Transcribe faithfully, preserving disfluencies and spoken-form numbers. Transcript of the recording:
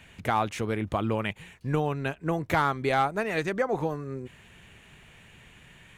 calcio per il pallone non, non cambia. Daniele, ti abbiamo con